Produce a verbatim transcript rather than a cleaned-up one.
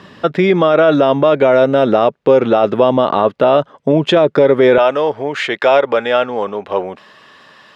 થી મારા લાંબા ગાળાના લાભ પર લાદવામાં આવતા ઊંચા કરવેરાનો હું શિકાર બન્યાનું અનુભવું છું.